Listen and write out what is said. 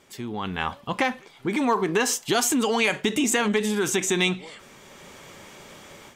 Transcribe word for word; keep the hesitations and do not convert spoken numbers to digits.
two one now. Okay, we can work with this. Justin's only at fifty-seven pitches to the sixth inning.